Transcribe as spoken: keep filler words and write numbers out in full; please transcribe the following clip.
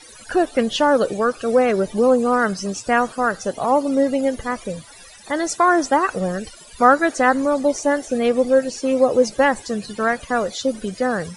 Cook and Charlotte worked away with willing arms and stout hearts at all the moving and packing, and as far as that went, Margaret's admirable sense enabled her to see what was best and to direct how it should be done.